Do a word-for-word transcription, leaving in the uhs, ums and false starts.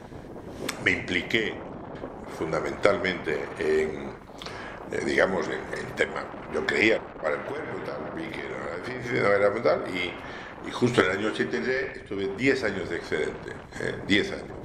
me impliqué fundamentalmente en, eh, digamos, en el tema, yo creía para el cuerpo y tal, vi que no era difícil, no era tal, y, y justo en el año ochenta y seis estuve diez años de excedente, eh, diez años.